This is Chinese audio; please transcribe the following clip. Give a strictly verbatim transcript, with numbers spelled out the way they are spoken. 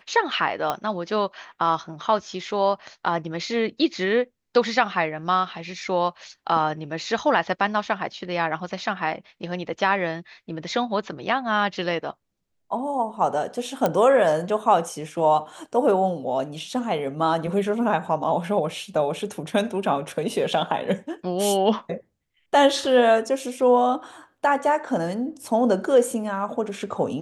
上海的，那我就啊、很好奇说啊、你们是一直都是上海人吗？还是说啊、你们是后来才搬到上海去的呀？然后在上海，你和你的家人，你们的生活怎么样啊之类的？哦，好的，就是很多人就好奇说，都会问我你是上海人吗？你会说上海话吗？我说我是的，我是土生土长纯血上海人。哦，但是就是说，大家可能从我的个性啊，或者是口音